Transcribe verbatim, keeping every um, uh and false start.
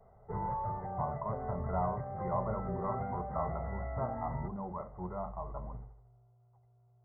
El cos central s'hi obre un gros portal de fusta amb una obertura al damunt.